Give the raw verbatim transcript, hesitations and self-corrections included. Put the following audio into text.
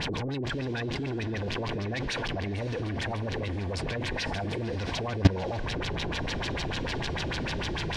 was only twenty nineteen when he had a broken leg, but he had recovered when he was back um, in the squad in the